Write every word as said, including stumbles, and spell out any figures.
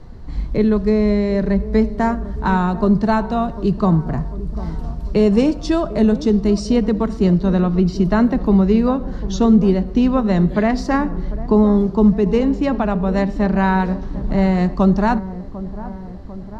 en lo que respecta a contratos y compras. De hecho, el ochenta y siete por ciento de los visitantes, como digo, son directivos de empresas con competencia para poder cerrar eh, contratos.